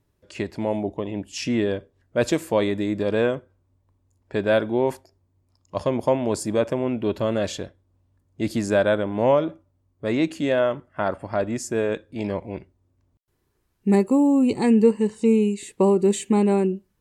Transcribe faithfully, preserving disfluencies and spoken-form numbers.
کتمان بکنیم چیه و چه فایده ای داره؟ پدر گفت آخه میخوام مصیبتمون دوتا نشه، یکی ضرر مال و یکی هم حرف و حدیث این و اون. مگوی انده خیش با دشمنان،